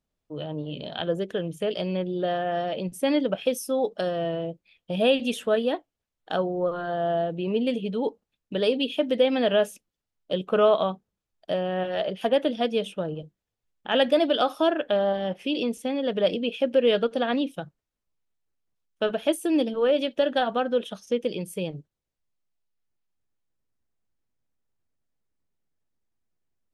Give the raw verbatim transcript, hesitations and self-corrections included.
يعني على ذكر المثال ان الانسان اللي بحسه آه، هادي شوية او آه، بيميل للهدوء، بلاقيه بيحب دايما الرسم، القراءة، آه، الحاجات الهادية شوية. على الجانب الآخر آه، في الإنسان اللي بلاقيه بيحب الرياضات العنيفة. فبحس إن الهواية دي بترجع برضو لشخصية الإنسان.